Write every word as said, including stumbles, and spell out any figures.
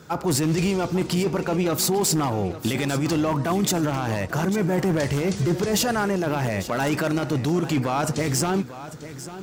आपको जिंदगी में अपने किए पर कभी अफसोस ना हो, लेकिन अभी तो लॉकडाउन चल रहा है, घर में बैठे बैठे डिप्रेशन आने लगा है। पढ़ाई करना तो दूर की बात, एग्जाम